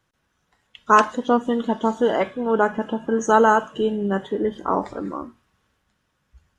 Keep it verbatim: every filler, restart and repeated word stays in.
Bratkartoffeln, Kartoffelecken oder Kartoffelsalat gehen natürlich auch immer.